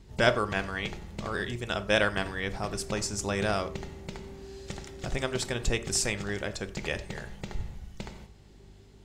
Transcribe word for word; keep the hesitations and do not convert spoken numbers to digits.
better memory, or even a better memory of how this place is laid out, I think I'm just going to take the same route I took to get here.